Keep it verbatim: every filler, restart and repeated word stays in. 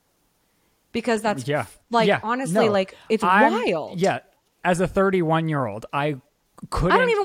Because that's yeah. like, yeah. honestly, no. like it's I, wild. Yeah. As a thirty-one year old, I couldn't. I don't even